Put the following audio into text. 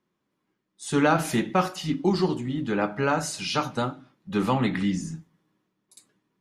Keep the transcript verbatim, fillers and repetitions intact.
Cela fait partie aujourd'hui de la place Jardin devant l'église.